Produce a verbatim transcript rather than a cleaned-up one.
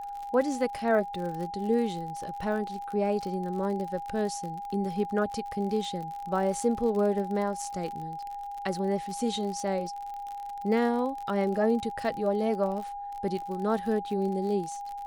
What is the character of the delusions apparently created in the mind of a person in the hypnotic condition by a simple word-of-mouth statement, as when the physician says, "Now I am going to cut your leg off, but it will not hurt you in the least."